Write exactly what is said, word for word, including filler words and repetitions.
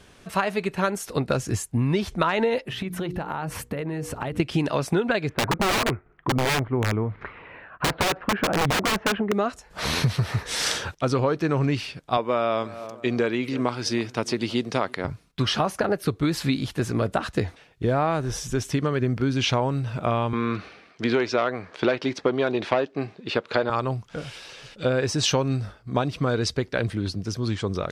Pfeife getanzt und das ist nicht meine. Schiedsrichter-Ass Dennis Eitekin aus Nürnberg ist da. Guten Morgen. Guten Morgen, Flo, hallo. Hast du heute früh schon eine Yoga-Session gemacht? Also heute noch nicht, aber in der Regel mache ich sie tatsächlich jeden Tag, ja. Du schaust gar nicht so böse, wie ich das immer dachte. Ja, das ist das Thema mit dem böse Schauen. Ähm, wie soll ich sagen? Vielleicht liegt es bei mir an den Falten. Ich habe keine Ahnung. Ja. Äh, es ist schon manchmal respekteinflößend, das muss ich schon sagen.